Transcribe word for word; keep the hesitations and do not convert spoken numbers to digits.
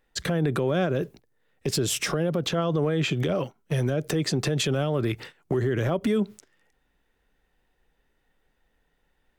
kind of go at it. It says, train up a child in the way he should go. And that takes intentionality. We're here to help you.